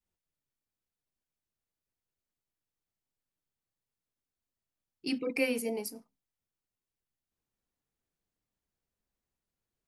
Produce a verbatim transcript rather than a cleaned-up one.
¿Y por qué dicen eso?